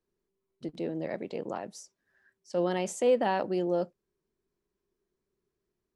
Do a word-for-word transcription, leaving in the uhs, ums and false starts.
to do in their everyday lives. So when I say that, we look